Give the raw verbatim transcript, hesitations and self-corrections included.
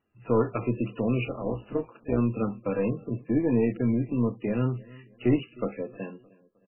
soll architektonischer Ausdruck, der um Transparenz und Bürgernähe bemühten modernen Gerichtsbarkeit sein.